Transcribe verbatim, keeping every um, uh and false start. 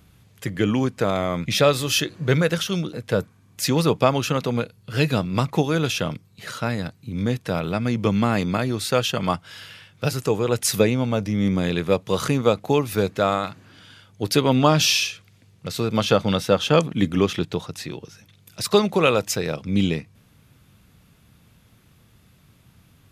תגלו את האישה הזו, שבאמת, איך שרואים את הציור הזה, בפעם הראשונה אתה אומר, רגע, מה קורה לה שם? היא חיה, היא מתה, למה היא במים, מה היא עושה שם? ואז אתה עובר לצבעים המדהימים האלה, והפרחים והכל, ואתה רוצה ממש לעשות את מה שאנחנו נעשה עכשיו, לגלוש לתוך הציור הזה. אז קודם כל על הצייר, מילה.